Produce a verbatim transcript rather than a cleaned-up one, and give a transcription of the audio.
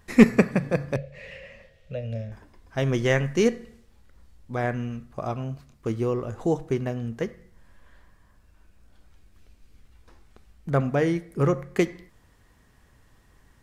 nè hay mà giang tiết bàn phận vừa vô lại hút pin năng tích đầm bay rốt kích